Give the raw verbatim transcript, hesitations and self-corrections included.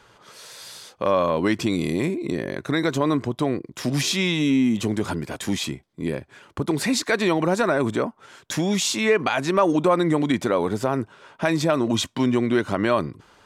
어, 웨이팅이. 예. 그러니까 저는 보통 두 시 정도에 갑니다. 두 시. 예. 보통 세 시까지 영업을 하잖아요. 그죠? 두 시에 마지막 오더하는 경우도 있더라고요. 그래서 한 한 시 한 오십 분 정도에 가면